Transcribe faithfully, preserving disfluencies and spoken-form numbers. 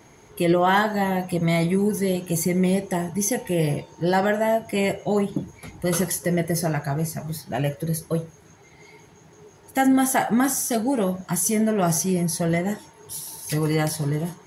que lo haga, que me ayude, que se meta. Dice que la verdad que hoy, puede ser que se te mete eso a la cabeza, pues la lectura es hoy. Estás más, más seguro haciéndolo así en soledad, seguridad, soledad.